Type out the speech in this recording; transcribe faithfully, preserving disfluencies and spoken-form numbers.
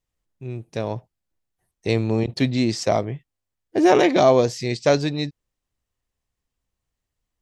Então, tem muito disso, sabe? Mas é legal, assim, os Estados Unidos.